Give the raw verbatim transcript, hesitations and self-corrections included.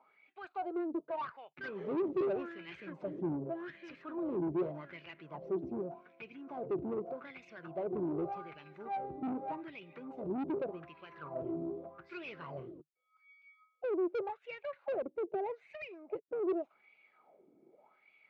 Puesto de mango, carajo. Es una sensación. Su fórmula liviana de rápida absorción te brinda a tu piel toda la suavidad de mi leche de bambú, imitándola intensamente por veinticuatro horas. Pruébala. Eres demasiado fuerte para el swing.